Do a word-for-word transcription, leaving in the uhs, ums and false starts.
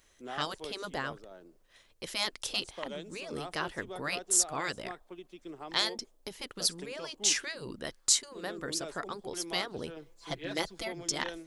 how it came about, if Aunt Kate had really got her great scar there, and if it was really true that two members of her uncle's family had met their death.